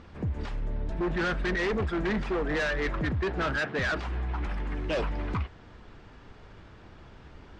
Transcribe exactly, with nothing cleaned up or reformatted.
Would you have been able to reach your here if you did not have the app? No.